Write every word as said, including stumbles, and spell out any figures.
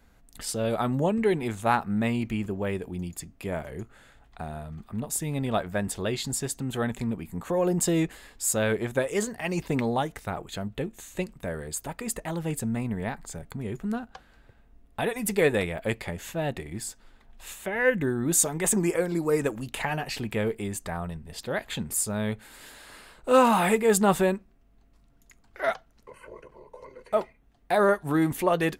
So I'm wondering if that may be the way that we need to go. Um, I'm not seeing any like ventilation systems or anything that we can crawl into. So if there isn't anything like that, which I don't think there is, that goes to elevator main reactor. Can we open that? I don't need to go there yet. Okay, fair dues. Fair dues. So I'm guessing the only way that we can actually go is down in this direction. So, oh, here goes nothing. Oh, error, room flooded.